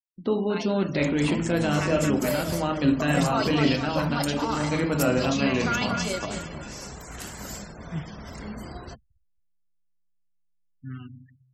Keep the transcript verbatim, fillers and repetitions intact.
तो वो जो डेकोरेशन का जहाँ से आप लोग है ना तो वहाँ मिलता है, वहाँ पे ले लेना, वरना मेरे को फोन करके बता देना, मैं ले लूँगा।